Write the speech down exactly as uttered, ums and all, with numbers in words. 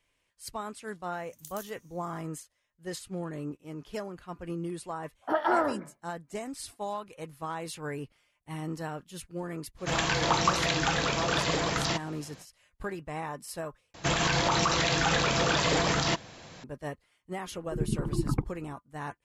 Sponsored by Budget Blinds this morning in Kale and Company News Live. Heavy, uh, dense fog advisory and uh, just warnings put on the counties. It's pretty bad. So, but that National Weather Service is putting out that